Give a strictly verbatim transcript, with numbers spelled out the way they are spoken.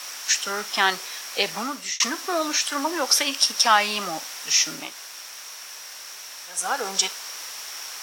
oluştururken e, bunu düşünüp mü oluşturmalı yoksa ilk hikayeyi mi düşünmeli? Yazar önce